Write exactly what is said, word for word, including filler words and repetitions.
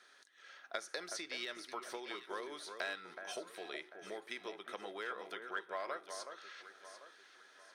As M C D M's portfolio grows and hopefully more people become aware of their great products,